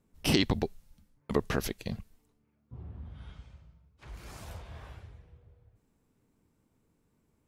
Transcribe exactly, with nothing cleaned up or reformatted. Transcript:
capable of a perfect game.